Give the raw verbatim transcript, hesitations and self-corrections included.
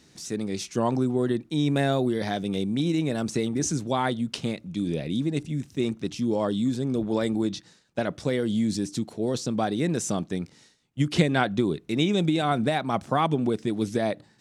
sending a strongly worded email. We are having a meeting, and I'm saying this is why you can't do that. Even if you think that you are using the language that a player uses to coerce somebody into something, you cannot do it. And even beyond that, my problem with it was that